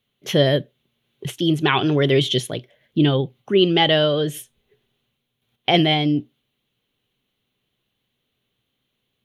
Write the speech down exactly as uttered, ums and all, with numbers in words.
to Steens Mountain where there's just like, you know, green meadows. And then